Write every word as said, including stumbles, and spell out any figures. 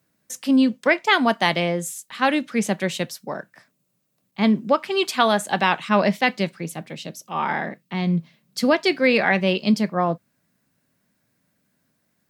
Can you break down what that is? How do preceptorships work? And what can you tell us about how effective preceptorships are? And to what degree are they integral?